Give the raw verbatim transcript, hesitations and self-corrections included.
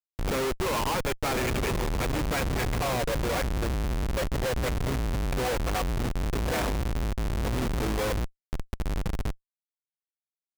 So if you're a high-value individual and you fancy a car that will actually make you walk up to the door and up to the town, and you can uh,